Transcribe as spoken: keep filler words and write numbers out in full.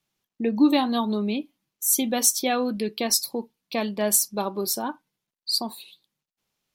Le gouverneur nommé, Sebastião de Castro Caldas Barbosa, s'enfuit.